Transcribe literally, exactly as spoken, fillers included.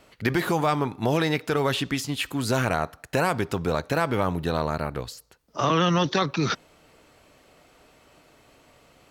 Kdybychom vám mohli některou vaši písničku zahrát, která by to byla? Která by vám udělala radost? Ale no tak...